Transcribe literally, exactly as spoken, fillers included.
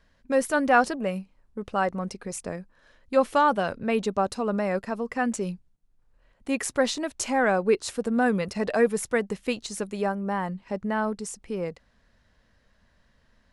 "Most undoubtedly," replied Monte Cristo. "Your father, Major Bartolomeo Cavalcanti." The expression of terror which for the moment had overspread the features of the young man had now disappeared.